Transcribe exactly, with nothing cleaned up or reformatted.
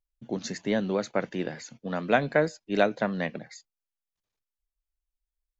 Consistia en dues partides, una amb blanques i l'altra amb negres.